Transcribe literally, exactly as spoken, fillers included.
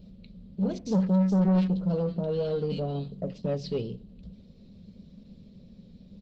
What's the fastest way to Calafaya Libong Expressway?